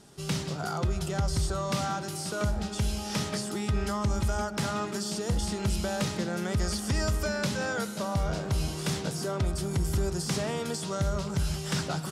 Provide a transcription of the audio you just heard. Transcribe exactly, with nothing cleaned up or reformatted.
How we got so out of touch, just reading all of our conversations back, gonna make us feel further apart. Now tell me, do you feel the same as well? Like